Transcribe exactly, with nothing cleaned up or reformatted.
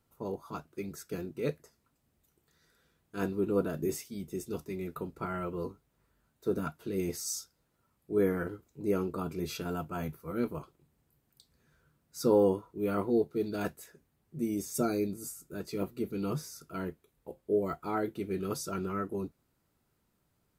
how hot things can get. And we know that this heat is nothing incomparable to that place where the ungodly shall abide forever. So we are hoping that these signs that you have given us are or are giving us and are going